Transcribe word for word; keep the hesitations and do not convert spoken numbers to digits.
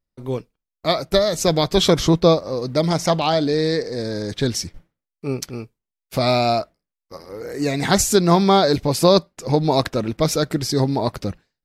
جول. اه سبعتاشر شوطه قدامها سبعه لتشيلسي. ف يعني حاسس ان هم الباسات هم اكتر، الباس اكيرسي هم اكتر،